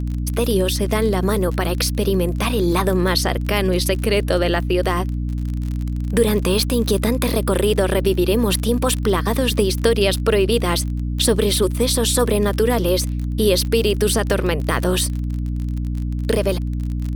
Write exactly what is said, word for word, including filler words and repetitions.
Stereo se dan la mano para experimentar el lado más arcano y secreto de la ciudad. Durante este inquietante recorrido reviviremos tiempos plagados de historias prohibidas sobre sucesos sobrenaturales y espíritus atormentados. Revela